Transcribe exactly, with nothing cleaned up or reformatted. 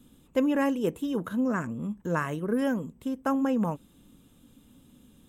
แต่มีรายละเอียดที่อยู่ข้างหลังหลายเรื่องที่ต้องไม่มอง